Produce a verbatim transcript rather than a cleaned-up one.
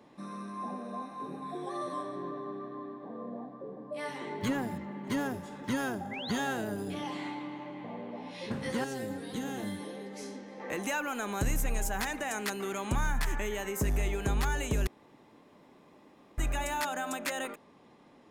Yeah, yeah, yeah, yeah, yeah, yeah, yeah. El diablo nada más dicen, esa gente andan duro más. Ella dice que hay una mala y yo le y ahora me quiere